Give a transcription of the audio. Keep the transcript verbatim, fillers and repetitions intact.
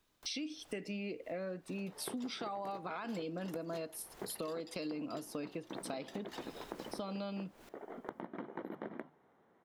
Geschichte, die äh, die Zuschauer wahrnehmen, wenn man jetzt Storytelling als solches bezeichnet, sondern